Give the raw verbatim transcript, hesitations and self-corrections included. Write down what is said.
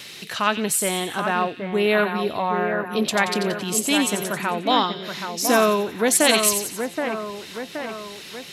be cognizant about where we are interacting with these things and for how long. So Rissa